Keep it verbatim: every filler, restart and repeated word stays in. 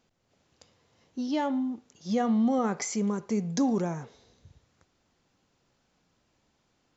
я максима ты дура